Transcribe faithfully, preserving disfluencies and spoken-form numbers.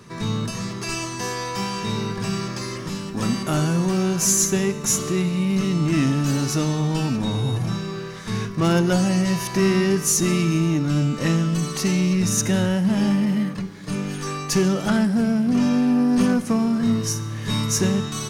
When I was sixteen years or more, my life did seem an empty sky, till I heard a voice said,